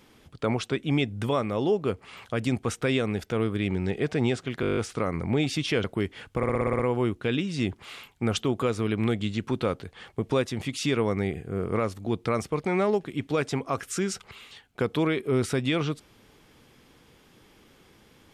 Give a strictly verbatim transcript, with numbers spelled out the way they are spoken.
Потому что иметь два налога, один постоянный, второй временный, это несколько странно. Мы и сейчас в такой правовой коллизии, на что указывали многие депутаты, мы платим фиксированный раз в год транспортный налог и платим акциз, который содержит